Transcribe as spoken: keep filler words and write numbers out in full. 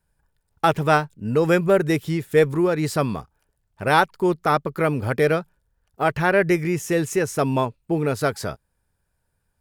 अथवा नोभेम्बरदेखि फेब्रुअरीसम्म रातको तापक्रम घटेर अठार डिग्री सेल्सियससम्म पुग्न सक्छ।